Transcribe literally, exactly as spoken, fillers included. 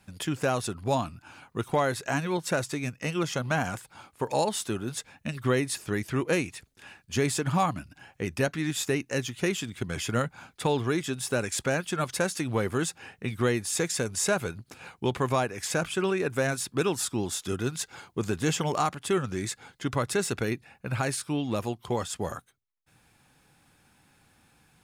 in two thousand one requires annual testing in English and math for all students in grades three through eight. Jason Harmon, a deputy state education commissioner, told Regents that expansion of testing waivers in grades six and seven will provide exceptionally advanced middle school students with additional opportunities to participate in high school level coursework.